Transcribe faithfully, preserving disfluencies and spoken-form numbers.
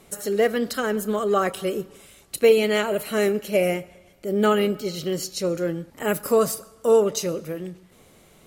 It's eleven times more likely to be in out-of-home care than non-Indigenous children, and of course all children.